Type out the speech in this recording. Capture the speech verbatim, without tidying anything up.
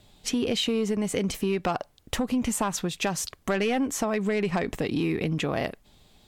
issues in this interview, but talking to Sass was just brilliant, so I really hope that you enjoy it.